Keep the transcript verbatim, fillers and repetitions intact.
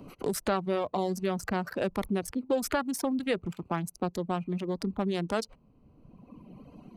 ustawy o związkach partnerskich, bo ustawy są dwie, proszę Państwa, to ważne, żeby o tym pamiętać.